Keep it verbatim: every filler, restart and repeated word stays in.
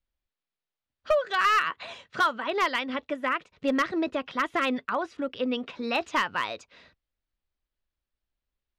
Hurra! Frau Weinerlein hat gesagt, wir machen mit der Klasse einen Ausflug in den Kletterwald.